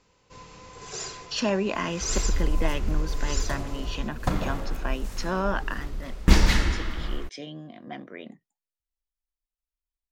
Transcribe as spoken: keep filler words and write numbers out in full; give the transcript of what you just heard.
Cherry eye is typically diagnosed by examination of conjunctivitis and the indicating membrane.